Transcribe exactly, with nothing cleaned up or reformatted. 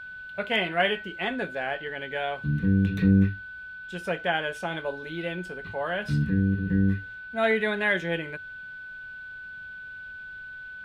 Okay, and right at the end of that, you're going to go just like that as kind of a lead into the chorus. And all you're doing there is you're hitting the